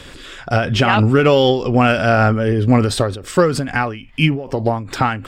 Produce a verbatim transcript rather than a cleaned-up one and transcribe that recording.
Uh, John yep. Riddle one, um, is one of the stars of Frozen. Ali Ewoldt, a longtime